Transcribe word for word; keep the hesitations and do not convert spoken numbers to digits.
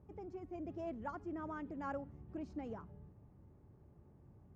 చేసేందుకే రాజీనామా అంటున్నారు కృష్ణయ్య.